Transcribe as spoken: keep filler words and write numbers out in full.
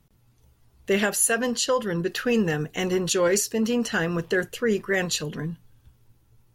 They have seven children between them and enjoy spending time with their three grandchildren.